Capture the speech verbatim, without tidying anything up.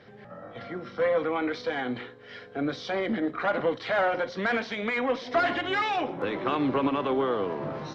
If you fail to understand, then the same incredible terror that's menacing me will strike at you! They come from another world.